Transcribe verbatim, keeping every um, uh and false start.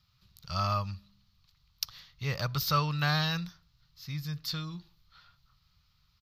Um, yeah, episode nine, season two.